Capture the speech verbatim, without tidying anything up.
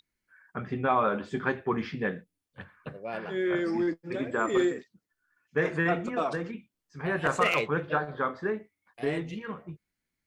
I'm thinking now, le secret de Polichinelle. Voilà. They they deal they سمح لي جعفر قبلك جاك جامسلي they deal